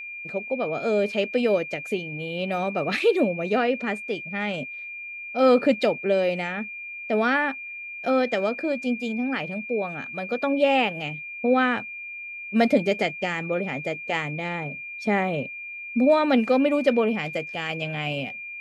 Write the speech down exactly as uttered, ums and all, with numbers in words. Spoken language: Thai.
เขาก็แบบว่า เออ ใช้ประโยชน์จากสิ่งนี้เนาะ แบบว่า ให้หนูมาย่อยพลาสติกให้ เออ คือจบเลยนะ แต่ว่า เออ แต่ว่าคือจริง ๆ ทั้งหลายทั้งปวงอะ มันก็ต้องแยกไง เพราะว่ามันถึงจะจัดการบริหารจัดการได้ ใช่ เพราะว่ามันก็ไม่รู้จะบริหารจัดการยังไงอะ